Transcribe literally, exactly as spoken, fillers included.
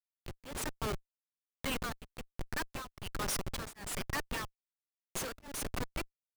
Hết sức mừng. Tùy vào tình hình khác nhau thì con số cho ra sẽ khác nhau. Dựa theo sự phân tích,